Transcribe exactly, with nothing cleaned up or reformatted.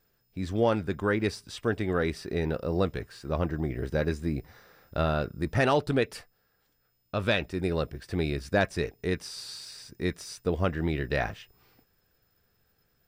He's won the greatest sprinting race in Olympics, the one hundred meters. That is the uh, the penultimate event in the Olympics to me. Is that's it. It's it's the one hundred meter dash.